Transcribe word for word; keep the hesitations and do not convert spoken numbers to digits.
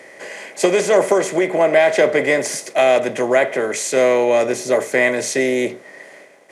So this is our first week one matchup against uh, the Director. So uh, this is our fantasy